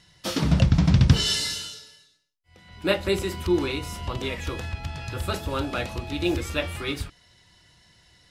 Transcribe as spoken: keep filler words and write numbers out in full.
Matt plays this two ways on the actual. The first one by completing the slap phrase